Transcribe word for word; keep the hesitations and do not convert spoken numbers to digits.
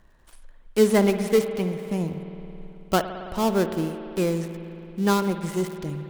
is an existing thing, but poverty is non-existing.